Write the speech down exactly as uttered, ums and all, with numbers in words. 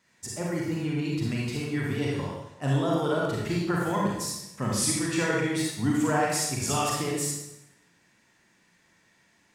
It's everything you need to maintain your vehicle and level it up to peak performance, from superchargers, roof racks, exhaust kits,